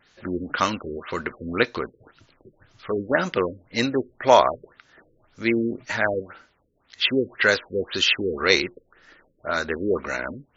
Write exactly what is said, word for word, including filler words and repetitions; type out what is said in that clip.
we encounter for different liquids. For example, in this plot, we have shear stress versus shear rate, uh, the rheogram,